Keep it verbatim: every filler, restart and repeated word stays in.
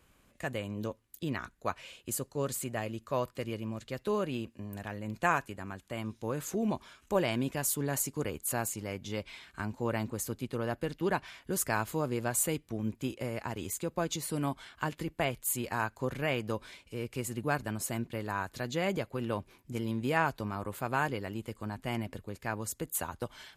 cadendo in acqua. I soccorsi da elicotteri e rimorchiatori mh, rallentati da maltempo e fumo, polemica sulla sicurezza, si legge ancora in questo titolo d'apertura. Lo scafo aveva sei punti eh, a rischio. Poi ci sono altri pezzi a corredo eh, che riguardano sempre la tragedia, quello dell'inviato Mauro Favale, la lite con Atene per quel cavo spezzato,